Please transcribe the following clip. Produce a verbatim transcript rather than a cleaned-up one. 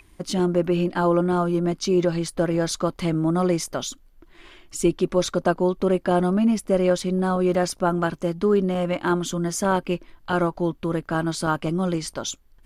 Jambebihin aulo naujime chiidohistorioskot hemmunolistos. Sikki poskota kulttuurikaano ministeriösin naujidas pangvarte duineeve amsunne saaki aro kulttuurikaano saakengolistos.